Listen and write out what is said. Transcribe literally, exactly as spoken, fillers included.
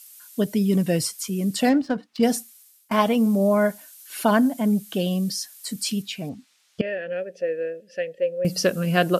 with the university in terms of just adding more fun and games to teaching? Yeah, and I would say the same thing. We've certainly had